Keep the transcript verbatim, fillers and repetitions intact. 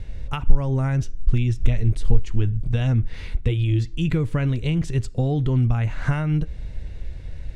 apparel lines, please get in touch with them. They use eco-friendly inks. It's all done by hand.